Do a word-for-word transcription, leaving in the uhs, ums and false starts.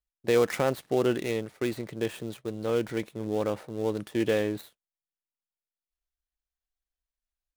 They were transported in freezing conditions with no drinking water for more than two days.